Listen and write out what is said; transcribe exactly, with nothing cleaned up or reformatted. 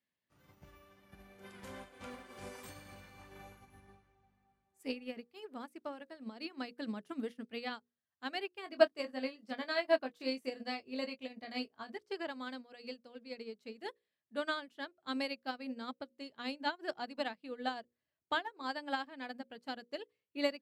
செய்தி அறிக்கை வாசிப்பவர்கள் மரியம் மைக்கேல் மற்றும் விஷ்ணுபிரியா. அமெரிக்க அதிபர் தேர்தலில் ஜனநாயக கட்சியை சேர்ந்த ஹிலரி கிளின்டனை அதிர்ச்சிகரமான முறையில் தோல்வியடைய செய்து டொனால்டு டிரம்ப் அமெரிக்காவின் நாற்பத்தி ஐந்தாவது அதிபராகியுள்ளார். பல மாதங்களாக நடந்த பிரச்சாரத்தில் ஹிலரி